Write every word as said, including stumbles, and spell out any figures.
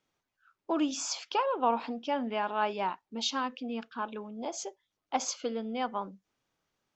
Ur yessefk ara ad ruḥen kan di rrayeɛ, maca akken i yeqqar Lwennas: asfel-nniḍen.